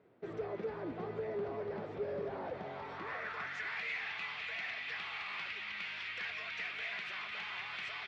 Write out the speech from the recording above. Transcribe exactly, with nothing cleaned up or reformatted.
Skogen av viljornas murar.